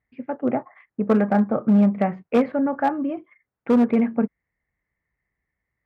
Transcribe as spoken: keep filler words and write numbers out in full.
jefatura, y por lo tanto, mientras eso no cambie, tú no tienes por qué